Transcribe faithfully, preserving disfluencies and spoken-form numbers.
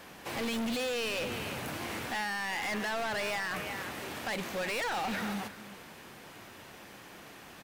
അല്ലെങ്കിൽ എന്താ പറയാ പരിപ്പൊടിയോ